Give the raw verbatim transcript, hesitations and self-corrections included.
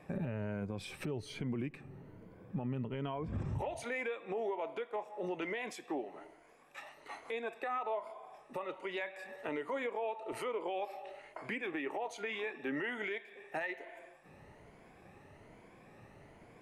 Uh, dat is veel symboliek, maar minder inhoud. Godsleden mogen wat dikker onder de mensen komen. In het kader van het project En de Goeie Raad voor de Raad bieden we rodsleden de mogelijkheid